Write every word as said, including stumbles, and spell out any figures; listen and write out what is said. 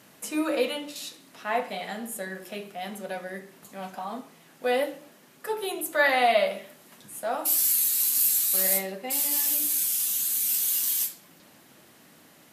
two eight inch pie pans, or cake pans, whatever you want to call them, with cooking spray. So, spray the pans.